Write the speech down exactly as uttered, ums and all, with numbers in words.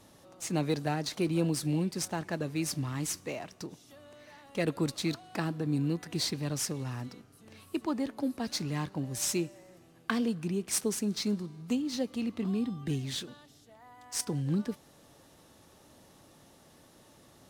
se na verdade queríamos muito estar cada vez mais perto. Quero curtir cada minuto que estiver ao seu lado e poder compartilhar com você a alegria que estou sentindo desde aquele primeiro beijo. Estou muito